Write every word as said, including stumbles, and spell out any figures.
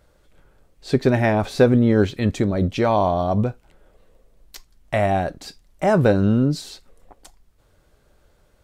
six and a half, seven years into my job at Evans,